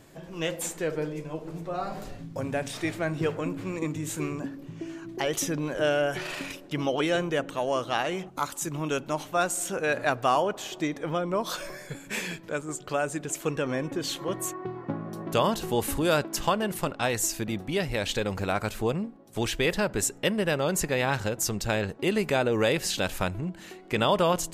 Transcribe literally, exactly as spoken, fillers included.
Netz der Berliner U-Bahn. Und dann steht man hier unten in diesen alten äh, Gemäuern der Brauerei. achtzehnhundert noch was, äh, erbaut, steht immer noch. Das ist quasi das Fundament des Schwutz. Dort, wo früher Tonnen von Eis für die Bierherstellung gelagert wurden, wo später bis Ende der neunziger Jahre zum Teil illegale Raves stattfanden, genau dort